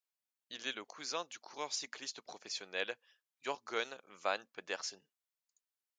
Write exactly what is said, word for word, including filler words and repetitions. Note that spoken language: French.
Il est le cousin du coureur cycliste professionnel Jørgen Van Pedersen.